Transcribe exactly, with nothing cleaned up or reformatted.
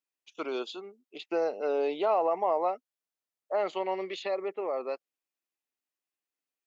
sürüyorsun. İşte e, yağla mağla en son onun bir şerbeti var zaten.